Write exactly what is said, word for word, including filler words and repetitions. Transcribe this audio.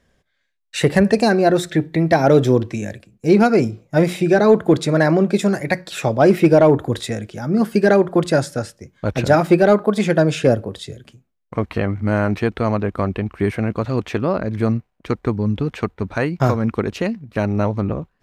সেখান থেকে আমি আরও স্ক্রিপ্টিংটা আরও জোর দিই আর কি। এইভাবেই আমি ফিগার আউট করছি, মানে এমন কিছু না, এটা সবাই ফিগার আউট করছে আর কি, আমিও ফিগার আউট করছি আস্তে আস্তে, যা ফিগার আউট করছি সেটা আমি শেয়ার করছি আর কি। ওকে, যেহেতু আমাদের কন্টেন্ট ক্রিয়েশনের কথা হচ্ছিল, একজন ছোট্ট বন্ধু, ছোট্ট ভাই কমেন্ট করেছে, যার নাম হলো